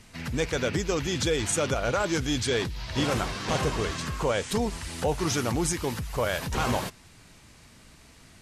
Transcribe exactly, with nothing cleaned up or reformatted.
Nekada video D J, sada radio D J Ivana Pataković, koja je tu, okružena muzikom koja je tamo.